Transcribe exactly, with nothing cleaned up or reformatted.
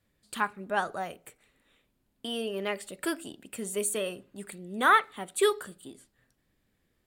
talking about, like, eating an extra cookie, because they say you cannot have two cookies.